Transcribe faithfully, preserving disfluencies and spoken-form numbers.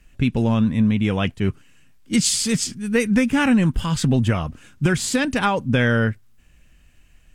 people on in media like to. It's it's they they got an impossible job. They're sent out there